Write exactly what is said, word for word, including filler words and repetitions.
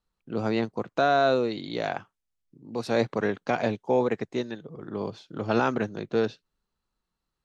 los habían cortado y ya, vos sabés, por el, ca- el cobre que tienen lo- los, los alambres, ¿no? Y todo eso.